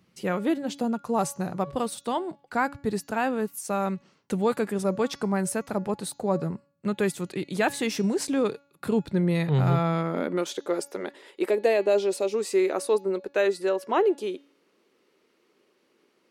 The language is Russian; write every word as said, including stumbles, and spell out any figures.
Я уверена, что она классная. Вопрос в том, как перестраивается твой, как разработчика, майндсет работы с кодом. Ну, то есть вот я все еще мыслю крупными угу. э, мердж-реквестами. И когда я даже сажусь и осознанно пытаюсь сделать маленький,